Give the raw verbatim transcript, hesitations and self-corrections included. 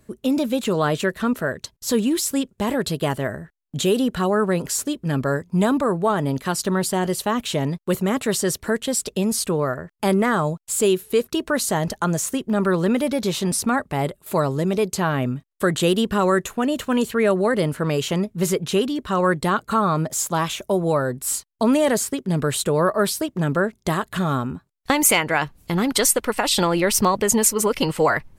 Individualize your comfort so you sleep better together. J D Power ranks Sleep Number number one in customer satisfaction with mattresses purchased in-store. And now, save fifty percent on the Sleep Number Limited Edition Smart Bed for a limited time. For J D Power twenty twenty-three award information, visit j d power dot com slash awards. Only at a Sleep Number store or sleep number dot com. I'm Sandra, and I'm just the professional your small business was looking for.